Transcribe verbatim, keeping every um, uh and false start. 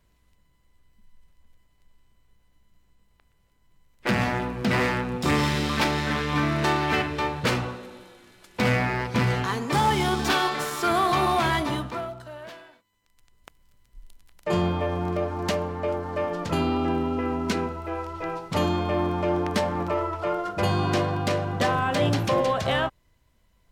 Darling, forever.